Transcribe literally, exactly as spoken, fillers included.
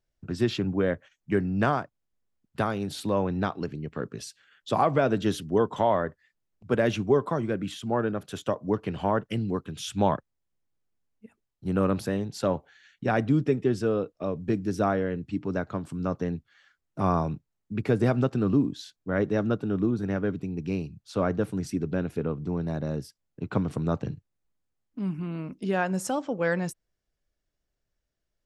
position where you're not dying slow and not living your purpose. So I'd rather just work hard. But as you work hard, you got to be smart enough to start working hard and working smart. Yeah. You know what I'm saying? So yeah, I do think there's a, a big desire in people that come from nothing, um, because they have nothing to lose, right? They have nothing to lose and they have everything to gain. So I definitely see the benefit of doing that as coming from nothing. Mm-hmm. Yeah. And the self-awareness